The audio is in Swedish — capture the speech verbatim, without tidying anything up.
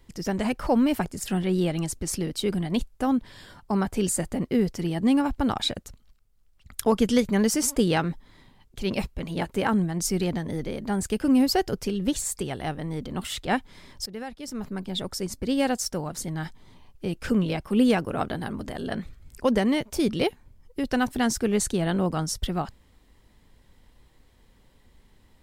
Utan det här kommer ju faktiskt från regeringens beslut tjugonitton om att tillsätta en utredning av apanaget. Och ett liknande system kring öppenhet, det används ju redan i det danska kungahuset och till viss del även i det norska. Så det verkar ju som att man kanske också inspirerats då av sina eh, kungliga kollegor av den här modellen. Och den är tydlig, utan att för den skulle riskera någons privat.